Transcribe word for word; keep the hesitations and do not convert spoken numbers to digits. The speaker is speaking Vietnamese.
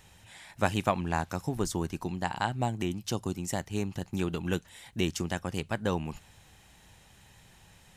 Và hy vọng là ca khúc vừa rồi thì cũng đã mang đến cho quý thính giả thêm thật nhiều động lực để chúng ta có thể bắt đầu một